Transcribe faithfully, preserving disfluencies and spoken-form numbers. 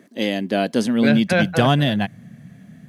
and uh, it doesn't really need to be done. And I